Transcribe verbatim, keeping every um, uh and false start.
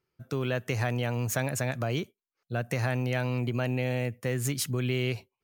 Satu latihan yang sangat-sangat baik. Latihan yang di mana Terzic boleh